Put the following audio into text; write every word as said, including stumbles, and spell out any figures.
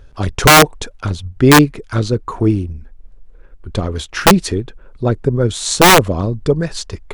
I talked as big as a queen, but I was treated like the most servile domestic.